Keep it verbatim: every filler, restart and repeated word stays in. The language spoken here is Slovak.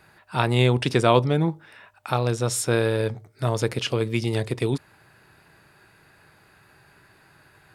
A nie je určite za odmenu, ale zase naozaj, keď človek vidí nejaké tie